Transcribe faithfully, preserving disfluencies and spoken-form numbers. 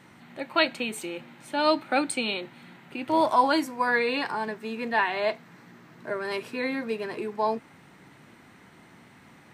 They're quite tasty. So, protein. People always worry on a vegan diet, or when they hear you're vegan, that you won't